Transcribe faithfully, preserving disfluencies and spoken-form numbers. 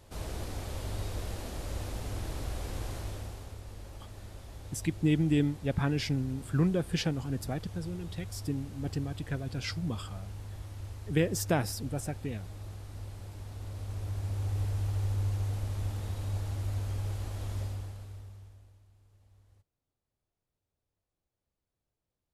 Es gibt neben dem japanischen Flunderfischer noch eine zweite Person im Text, den Mathematiker Walter Schumacher. Wer ist das und was sagt er?